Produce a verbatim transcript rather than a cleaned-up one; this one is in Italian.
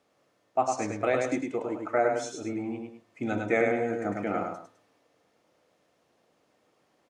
Passa in prestito ai Crabs Rimini fino al termine del campionato.